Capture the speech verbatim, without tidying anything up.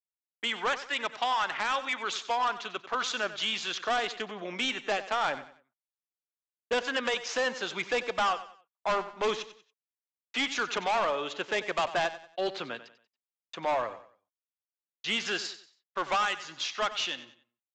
be resting upon how we respond to the person of Jesus Christ who we will meet at that time. Doesn't it make sense as we think about our most future tomorrows to think about that ultimate tomorrow? Jesus provides instruction